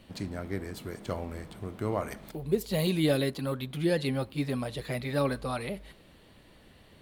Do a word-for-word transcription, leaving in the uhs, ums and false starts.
ကြီးညာခဲ့တယ်ဆိုတဲ့အကြောင်းလည်းကျွန်တော်ပြောပါတယ်ဟို Miss Jan Lee ကလည်းကျွန်တော်ဒီဒုတိယအကြိမ်မြောက်ခီးစဉ်မှာရခိုင်ဒေသကိုလည်းသွားတယ်